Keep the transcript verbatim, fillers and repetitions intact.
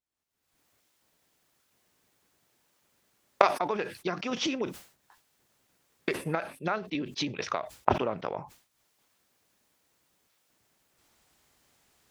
あ、あ、ごめんなさい、野球チーム、え、な、なんていうチームですか、アトランタは。